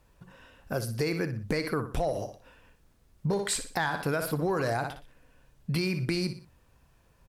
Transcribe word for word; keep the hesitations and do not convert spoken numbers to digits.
That's David Baker Paul. Books at, that's the word at, D B